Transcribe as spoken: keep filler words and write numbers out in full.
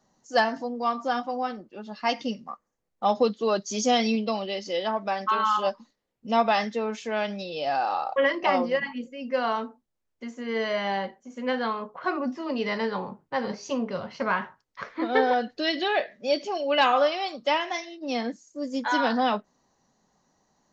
自然风光，自然风光你就是 hiking 嘛，然后会做极限运动这些，要不然就是，啊，要不然就是你，我能感觉到嗯，你是一个，就是就是那种困不住你的那种那种性格，是吧？呃，对，就是也挺无聊的，因为你加拿大一年四季基本上有